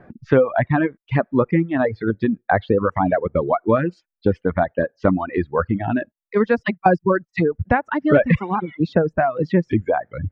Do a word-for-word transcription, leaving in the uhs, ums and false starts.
So I kind of kept looking, and I sort of didn't actually ever find out what the what was, just the fact that someone is working on it. They were just like buzzwords too. That's I feel right. like there's a lot of these shows though. It's just exactly